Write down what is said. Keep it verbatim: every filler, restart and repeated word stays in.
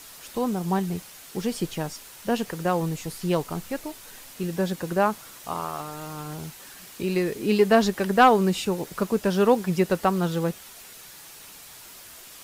что он нормальный уже сейчас. Даже когда он еще съел конфету, или даже когда, а, или, или даже когда он еще какой-то жирок где-то там на животе